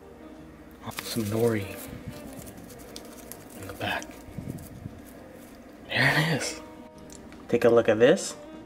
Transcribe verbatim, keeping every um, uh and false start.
Some nori in the back. There it is. Take a look at this.